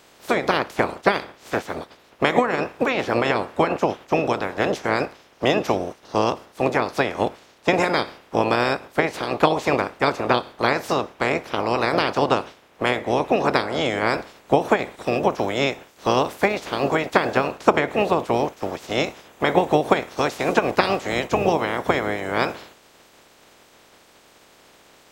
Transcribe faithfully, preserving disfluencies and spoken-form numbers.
最大挑战是什么？美国人为什么要关注中国的人权、民主和宗教自由？今天呢，我们非常高兴地邀请到来自北卡罗来纳州的美国共和党议员、国会恐怖主义和非常规战争特别工作组主席、美国国会和行政当局中国委员会委员